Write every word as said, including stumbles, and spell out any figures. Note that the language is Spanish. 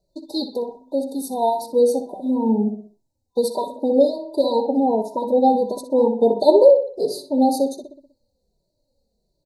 Chiquito, pues quizás fuese como, pues calculo que hago como cuatro galletas por, por tarde, pues unas ocho.